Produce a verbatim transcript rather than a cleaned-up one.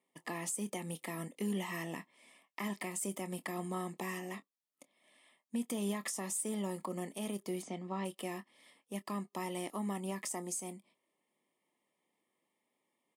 Älkää sitä, mikä on ylhäällä, älkää sitä, mikä on maan päällä. Miten jaksaa silloin, kun on erityisen vaikea ja kamppailee oman jaksamisen